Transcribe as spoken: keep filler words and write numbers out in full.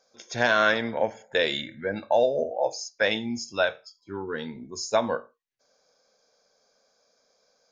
the time of day when all of Spain slept during the summer.